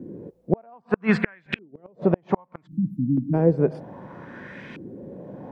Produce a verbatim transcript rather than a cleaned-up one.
What else did these guys do? Where else do they show up in Scripture? These guys that